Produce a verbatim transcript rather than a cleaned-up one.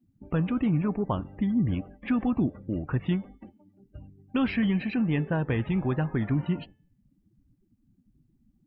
本周电影热播榜第一名，热播度五颗星。乐视影视盛典在北京国家会议中心